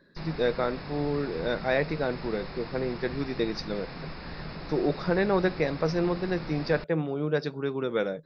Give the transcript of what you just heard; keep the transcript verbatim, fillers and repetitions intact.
Kanpur IIT Kanpur আর কি, ওখানে interview দিতে গেছিলাম একটা। তো ওখানে না ওদের ক্যাম্পাসের মধ্যে না তিন চারটে ময়ূর আছে ঘুরে ঘুরে বেড়ায়।